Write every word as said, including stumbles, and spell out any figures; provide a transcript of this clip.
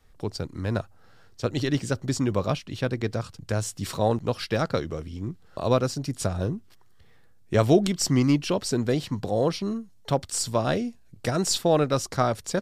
Prozent Männer. Das hat mich ehrlich gesagt ein bisschen überrascht. Ich hatte gedacht, dass die Frauen noch stärker überwiegen. Aber das sind die Zahlen. Ja, wo gibt es Minijobs? In welchen Branchen? Top zwei. Ganz vorne das Kfz